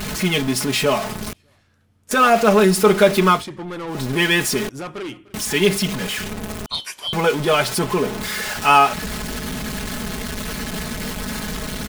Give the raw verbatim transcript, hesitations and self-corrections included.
jsi někdy slyšela. Celá tahle historka ti má připomenout dvě věci. Za prvý, stejně chcípneš. Vole, uděláš cokoliv. A